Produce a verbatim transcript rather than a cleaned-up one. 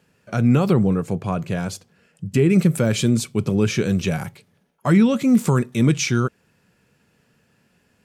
Another wonderful podcast, Dating Confessions with Alicia and Jack. Are you looking for an immature